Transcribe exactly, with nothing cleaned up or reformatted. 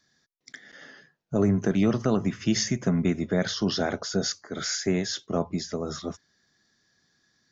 A l'interior de l'edifici també diversos arcs escarsers propis de les reformes.